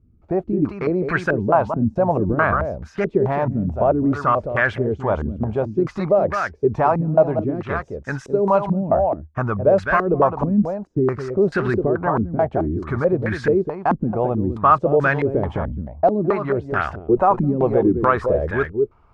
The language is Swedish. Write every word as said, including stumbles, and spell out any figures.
fifty to eighty percent less than similar brands. Get your hands on buttery soft cashmere sweaters from just sixty bucks, Italian leather jackets, and so much more. And the best part about Quince, they exclusively partner with factories committed to safe, ethical, and responsible manufacturing. Elevate your style without the elevated price tag with